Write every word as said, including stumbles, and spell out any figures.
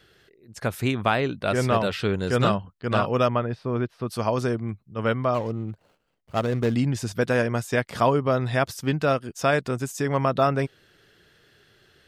ins Café, weil das genau, Wetter schön ist. Genau, ne? genau. Ja. Oder man ist so, sitzt so zu Hause im November und gerade in Berlin ist das Wetter ja immer sehr grau über den Herbst-Winter-Zeit. Dann sitzt du irgendwann mal da und denkst,